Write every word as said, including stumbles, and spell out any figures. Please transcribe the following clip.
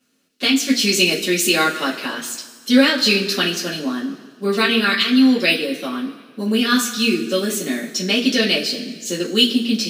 Thanks for choosing a three C R podcast. Throughout June twenty twenty-one, we're running our annual Radiothon when we ask you, the listener, to make a donation so that we can continue